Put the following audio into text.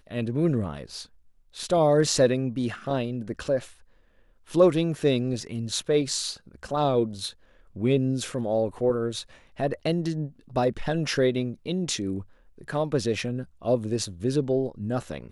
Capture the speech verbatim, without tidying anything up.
and moonrise, stars setting behind the cliff, floating things in space, the clouds, winds from all quarters, had ended by penetrating into the composition of this visible nothing,